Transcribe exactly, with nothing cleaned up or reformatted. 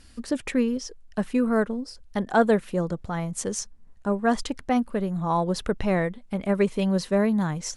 Groups of trees, a few hurdles, and other field appliances. A rustic banqueting hall was prepared, and everything was very nice.